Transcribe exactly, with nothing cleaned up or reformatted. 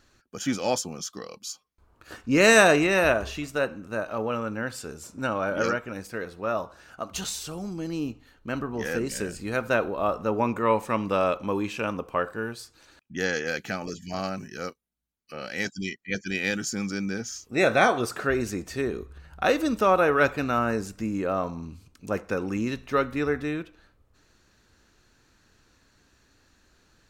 but she's also in Scrubs. Yeah, yeah, she's that that uh, one of the nurses. No, I, yeah. I recognized her as well. Um, just so many memorable yeah, faces. Man. You have that uh, the one girl from the Moesha and the Parkers. Yeah, yeah, Countess Vaughn. Yep, uh, Anthony Anthony Anderson's in this. Yeah, that was crazy too. I even thought I recognized the um like the lead drug dealer dude.